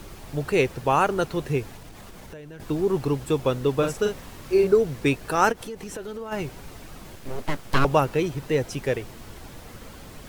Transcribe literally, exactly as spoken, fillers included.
मूंखे एतबार नथो थिए त इन टूर ग्रुप जो बंदोबस्त एॾो बेकार कीअं थी सघंदो आहे। मूं त तौबा कई हिते अची करे।